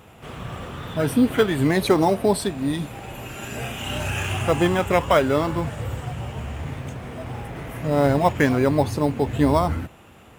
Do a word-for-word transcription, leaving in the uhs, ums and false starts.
Mas infelizmente eu não consegui. Acabei me atrapalhando. É uma pena, eu ia mostrar um pouquinho lá.